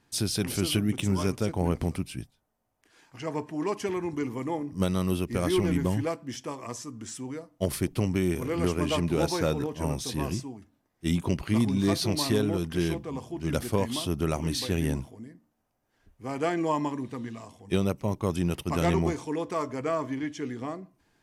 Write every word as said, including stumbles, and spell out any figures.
C'est celui qui nous attaque, on répond tout de suite. Maintenant, nos opérations au Liban ont fait tomber le régime de Assad en Syrie, et y compris l'essentiel de, de la force de l'armée syrienne. Et on n'a pas encore dit notre dernier mot.